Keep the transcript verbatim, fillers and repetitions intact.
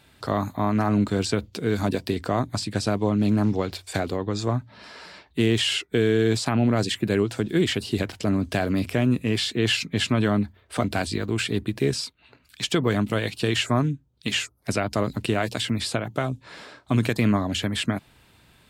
a, a nálunk őrzött ö, hagyatéka, az igazából még nem volt feldolgozva, és ö, számomra az is kiderült, hogy ő is egy hihetetlenül termékeny, és, és, és nagyon fantáziadús építész, és több olyan projektje is van, és ezáltal a kiállításon is szerepel, amiket én magam sem ismertem.